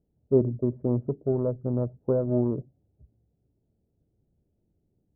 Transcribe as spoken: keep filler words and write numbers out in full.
El descenso poblacional fue agudo.